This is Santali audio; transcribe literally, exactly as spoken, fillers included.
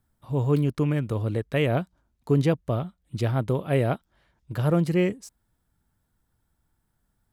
ᱦᱚᱦᱚ ᱧᱩᱛᱩᱢ ᱮ ᱫᱚᱦᱚ ᱞᱮᱫ ᱛᱟᱭᱟ ᱠᱩᱧᱡᱟᱯᱯᱟ, ᱡᱟᱦᱟᱸ ᱫᱚ ᱟᱭᱟᱜ ᱜᱷᱟᱨᱚᱸᱡᱽ ᱨᱮ